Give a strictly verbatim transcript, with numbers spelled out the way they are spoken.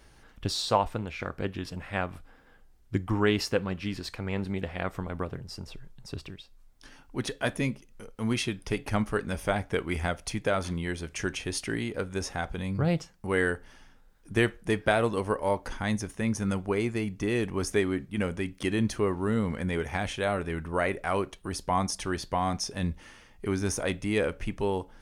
to soften the sharp edges and have the grace that my Jesus commands me to have for my brother and sisters. Which I think we should take comfort in the fact that we have two thousand years of church history of this happening. Right. Where they've, they've battled over all kinds of things. And the way they did was they would, you know, they'd get into a room and they would hash it out, or they would write out response to response. And it was this idea of people